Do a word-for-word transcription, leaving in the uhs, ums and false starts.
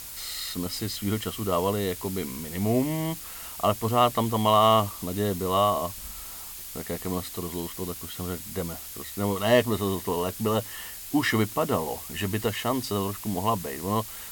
jsme si svýho času dávali jakoby minimum, ale pořád tam ta malá naděje byla a tak jakmile se to rozloustlo, tak už jsem řekl, jdeme. Prostě, nebo ne, jakmile se to rozloustlo, ale jakmile už vypadalo, že by ta šance trošku mohla být. Ono